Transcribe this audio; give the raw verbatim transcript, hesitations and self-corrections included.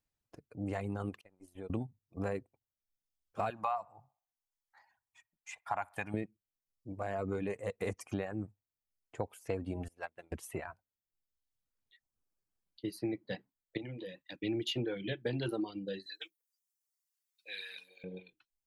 Yayınlanırken izliyordum ve galiba şey, karakterimi bayağı böyle e- etkileyen çok sevdiğim dizilerden birisi ya. Kesinlikle. Benim de, ya benim için de öyle. Ben de zamanında izledim. Ee,